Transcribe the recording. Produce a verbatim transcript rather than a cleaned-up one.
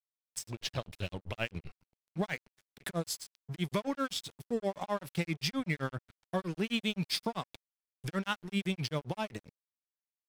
which helped out Biden. Right, because the voters for R F K Junior are leaving Trump. They're not leaving Joe Biden.